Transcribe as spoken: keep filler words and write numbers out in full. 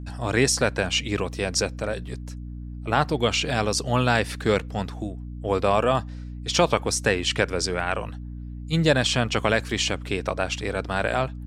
a részletes írott jegyzettel együtt. Látogass el az onlifekör pont hu oldalra, és csatlakozz te is kedvező áron. Ingyenesen csak a legfrissebb két adást éred már el,